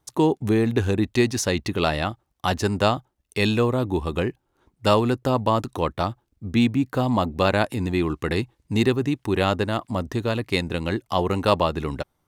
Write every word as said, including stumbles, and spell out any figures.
UNESCO world heritage സൈറ്റുകളായ Ajanta, Ellora ഗുഹകൾ, ദൗലതാബാദ് കോട്ട, ബീബി കാ മക്ബാര എന്നിവയുൾപ്പെടെ നിരവധി പുരാതന, മധ്യകാല കേന്ദ്രങ്ങൾ ഔറംഗബാദിലുണ്ട്.